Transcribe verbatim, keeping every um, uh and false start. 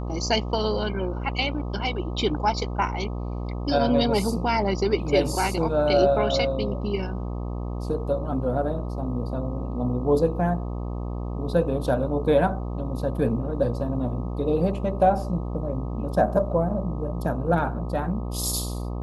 cái cipher rờ hát ép ấy, tớ hay bị chuyển qua chuyển lại. Ví dụ À, như ngày ngày hôm qua là sẽ bị ngày chuyển qua cái xưa cái project bên kia. xưa tớ cũng làm rờ hát ép xong rồi sang làm cái project khác. Project đấy trả lương ok lắm, nhưng mà sẽ chuyển nó đẩy sang này cái đấy hết hết task, cái này nó trả thấp quá, nó trả lạ, nó chán.